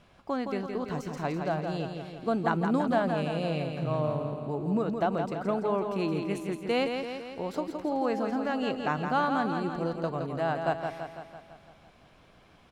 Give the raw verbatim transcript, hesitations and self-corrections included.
사건에 대해서 또 다시 자유당이 이건 남노당의 그런 뭐 음모였다 뭐 이제 그런 걸 이렇게 얘기했을 때 어, 서귀포에서 상당히 난감한 일이 벌어졌다고 합니다. 그러니까